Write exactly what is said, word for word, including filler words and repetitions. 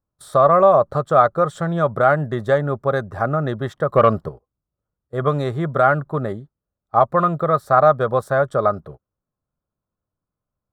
ସରଳ ଅଥଚ ଆକର୍ଷଣୀୟ ବ୍ରାଣ୍ଡ ଡିଜାଇନ୍ ଉପରେ ଧ୍ୟାନ ନିବିଷ୍ଟ କରନ୍ତୁ ଏବଂ ଏହି ବ୍ରାଣ୍ଡକୁ ନେଇ ଆପଣଙ୍କର ସାରା ବ୍ୟବସାୟ ଚଲାନ୍ତୁ।